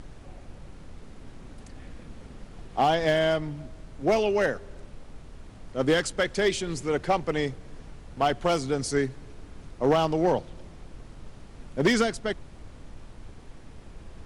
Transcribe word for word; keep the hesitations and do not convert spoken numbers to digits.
I am well aware of the expectations that accompany my presidency around the world. And these expectations